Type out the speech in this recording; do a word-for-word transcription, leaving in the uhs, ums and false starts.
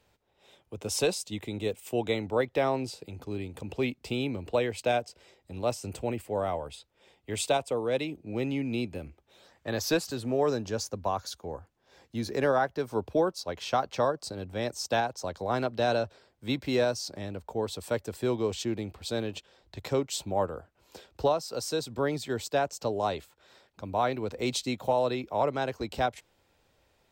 With Assist, you can get full game breakdowns, including complete team and player stats, in less than twenty-four hours. Your stats are ready when you need them. And Assist is more than just the box score. Use interactive reports like shot charts and advanced stats like lineup data, V P S, and of course effective field goal shooting percentage to coach smarter. Plus, Assist brings your stats to life. Combined with H D quality, automatically capture